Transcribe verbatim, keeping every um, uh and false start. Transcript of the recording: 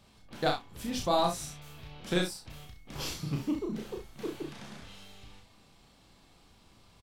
Ja, viel Spaß. Tschüss.